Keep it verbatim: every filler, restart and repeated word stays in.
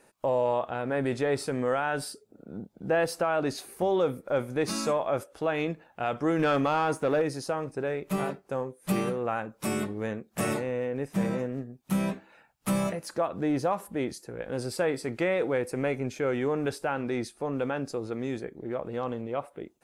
or uh, maybe Jason Mraz. Their style is full of, of this sort of playing. Uh, Bruno Mars, the lazy song today. I don't feel like doing anything. It's got these offbeats to it. And as I say, it's a gateway to making sure you understand these fundamentals of music. We got the on in the offbeat.